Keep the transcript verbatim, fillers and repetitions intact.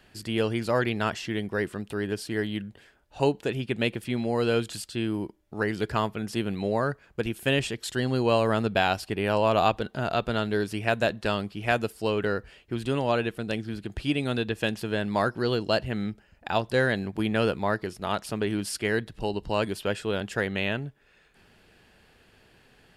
his deal. He's already not shooting great from three this year. You'd hope that he could make a few more of those just to raise the confidence even more, but he finished extremely well around the basket. He had a lot of up and, uh, up and unders. He had that dunk. He had the floater. He was doing a lot of different things. He was competing on the defensive end. Mark really let him out there, and we know that Mark is not somebody who's scared to pull the plug, especially on Tre Mann.